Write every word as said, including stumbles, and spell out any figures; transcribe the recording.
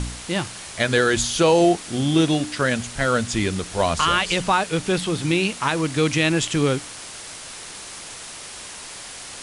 Yeah. And there is so little transparency in the process. I, if I if this was me, I would go, Janice, to a